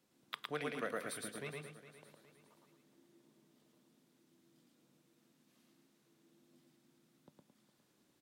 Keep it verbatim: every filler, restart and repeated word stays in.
Will you eat breakfast with me?